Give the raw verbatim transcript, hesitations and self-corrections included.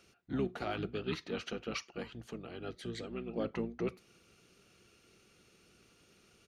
Lokale Berichterstatter sprechen von einer Zusammenrottung Dutzender